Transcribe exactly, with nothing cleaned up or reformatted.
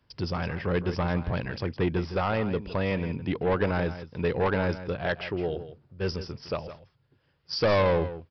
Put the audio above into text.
designers, right? Design planners. Like they design the plan and the organize and they organize the actual business itself. So